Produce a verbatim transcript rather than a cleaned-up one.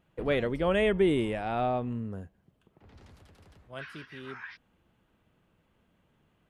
Wait, are we going A or B? Um, one T P.